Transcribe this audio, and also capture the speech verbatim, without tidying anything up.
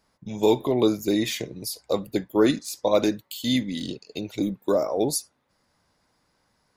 Vocalizations of the great spotted kiwi include growls.